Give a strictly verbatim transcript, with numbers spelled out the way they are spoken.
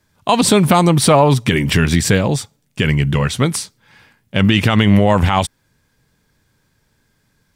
all of a sudden found themselves getting jersey sales, getting endorsements, and becoming more of house.